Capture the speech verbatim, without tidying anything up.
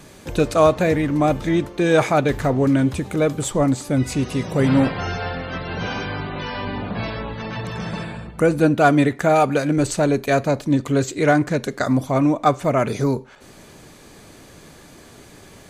ተጻዋታይ ሪል ማድሪድ ሓደ ካቦነንቲ ክለብ ስዋንስተን ሲቲ ኮይኑ ፕሬዝዳንት አሜሪካ ኣብ ልዕሊ መሳለጥያታት ኒኮላስ ኢራን ከጥቃዕ ምዃኑ ኣፈራሪሑ